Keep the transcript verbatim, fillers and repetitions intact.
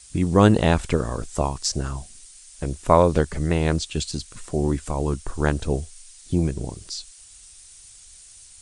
We run after our thoughts now, and follow their commands just as before we followed parental, human ones.